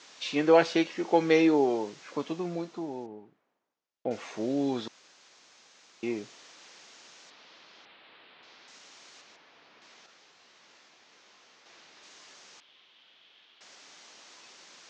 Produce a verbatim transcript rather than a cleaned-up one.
eu achei que ficou meio... Ficou tudo muito confuso. E...